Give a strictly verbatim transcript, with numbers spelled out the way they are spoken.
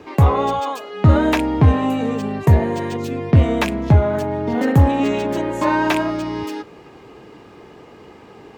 All the things that you've been trying, trying to keep inside.